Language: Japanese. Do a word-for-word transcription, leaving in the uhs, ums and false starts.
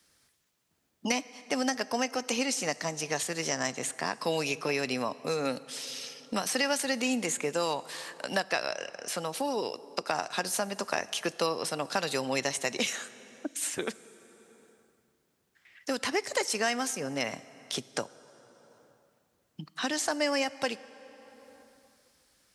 ね。でもなんか米粉ってヘルシーな感じがするじゃないですか。小麦粉よりも。うん。まあ、それはそれでいいんですけど、なんか、その、フォーとか春雨とか聞くと、その彼女を思い出したりする。でも食べ方違いますよね、きっと。春雨はやっぱり